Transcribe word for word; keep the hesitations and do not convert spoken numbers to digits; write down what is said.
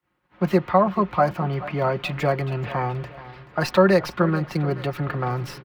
With a powerful Python A P I to Dragon in hand, I started experimenting with different commands.